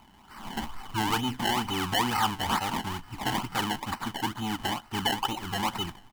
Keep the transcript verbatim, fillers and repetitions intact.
Le balisement de Bayram Pasha est principalement construit continuellement de Balkans et de matelots.